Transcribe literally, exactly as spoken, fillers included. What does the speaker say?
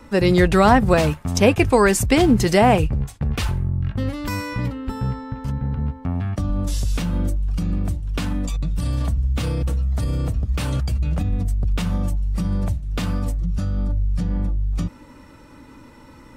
it in your driveway. Take it for a spin today.